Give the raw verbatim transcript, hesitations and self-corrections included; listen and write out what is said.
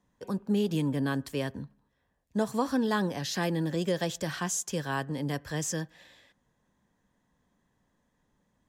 und Medien genannt werden. Noch wochenlang erscheinen regelrechte Hasstiraden in der Presse,